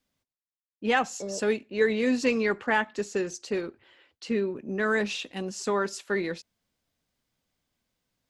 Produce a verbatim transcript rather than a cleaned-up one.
Yes. So you're using your practices to to nourish and source for your